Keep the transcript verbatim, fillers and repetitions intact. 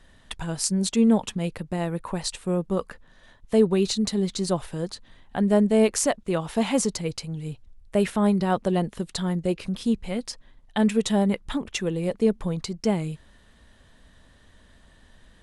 Persons do not make a bare request for a book. They wait until it is offered, and then they accept the offer hesitatingly. They find out the length of time they can keep it, and return it punctually at the appointed day.